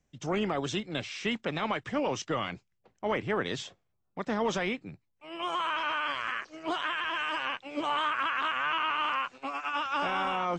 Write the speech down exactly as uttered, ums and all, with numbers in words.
dream I was eating a sheep, and now my pillow's gone. Oh, wait, here it is. What the hell was I eating? Oh,